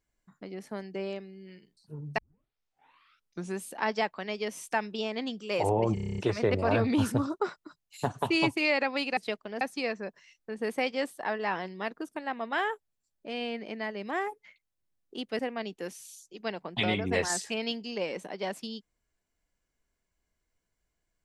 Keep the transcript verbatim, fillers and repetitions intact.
Ellos son de... mm, Entonces, allá con ellos también en inglés, Oh, qué precisamente por lo genial. mismo. Sí, sí, era muy gracioso, gracioso. Entonces, ellos hablaban Marcos con la mamá en, en alemán y pues hermanitos, y bueno, con En todos los demás inglés. en inglés. Allá sí